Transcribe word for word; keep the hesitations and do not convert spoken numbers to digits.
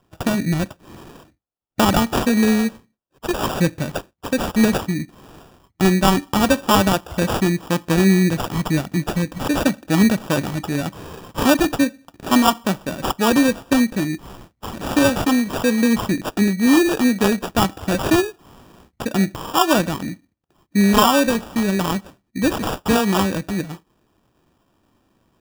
Heimat, Charakterlös, Geschichte, Geschichten, und dann alle Fahrradtechnik verbunden des Asiaten, das ist das wundervolle Asiat. Heute ist Charakterlös, what do you thinking? Here are some solutions, and really in this start session to empower them. Now they realize this is still my idea.